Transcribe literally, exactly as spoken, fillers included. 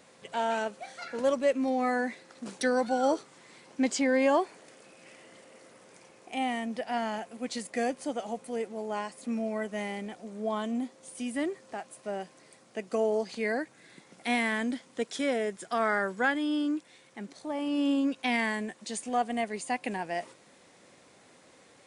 of a little bit more durable material, and uh, which is good, so that hopefully it will last more than one season. That's the the goal here. And the kids are running and playing and just loving every second of it.